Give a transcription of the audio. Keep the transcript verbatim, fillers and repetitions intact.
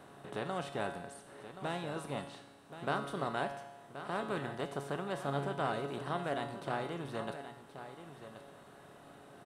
Hoş geldiniz. Ben Yağız Genç. Ben Tuna Mert. Her bölümde tasarım ve sanata dair ilham veren hikayeler üzerine